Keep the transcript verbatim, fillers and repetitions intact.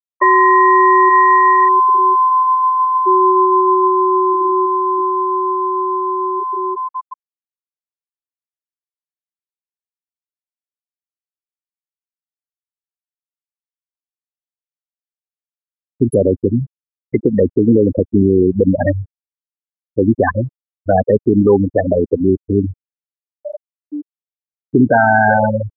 Xin chào đại chúng, xin chúc đại chúng luôn thật nhiều bình an, vững chãi và trái tim luôn tràn đầy tình yêu thương. Chúng ta